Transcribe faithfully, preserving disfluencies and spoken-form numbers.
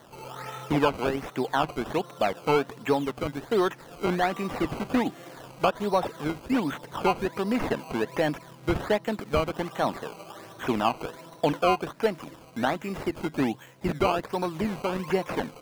He was raised to Archbishop by Pope John the twenty-third in nineteen sixty-two, but he was refused Soviet permission to attend the Second Vatican Council. Soon after, on August twentieth, nineteen sixty-two, he died from a liver injection.